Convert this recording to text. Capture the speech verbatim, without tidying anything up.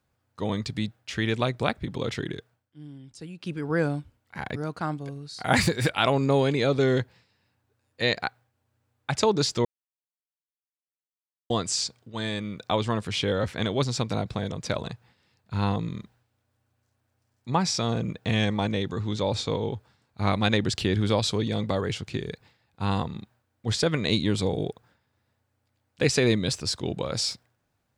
going to be treated like black people are treated. Mm, so you keep it real, I, real combos. I, I don't know any other. I, I told this story once when I was running for sheriff, and it wasn't something I planned on telling. Um, my son and my neighbor, who's also uh, my neighbor's kid, who's also a young biracial kid, um, were seven and eight years old. They say they missed the school bus.